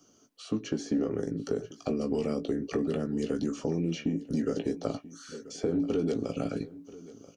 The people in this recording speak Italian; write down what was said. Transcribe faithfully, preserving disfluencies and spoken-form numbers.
Successivamente ha lavorato in programmi radiofonici di varietà, sempre della Rai.